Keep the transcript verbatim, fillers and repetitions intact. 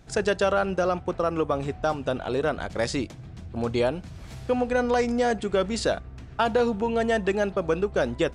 sejajaran dalam putaran lubang hitam dan aliran akresi. Kemudian, kemungkinan lainnya juga bisa ada hubungannya dengan pembentukan jet